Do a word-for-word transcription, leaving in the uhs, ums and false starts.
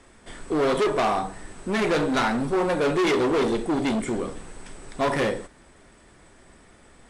我就把那个栏或那个列的位置固定住了。OK，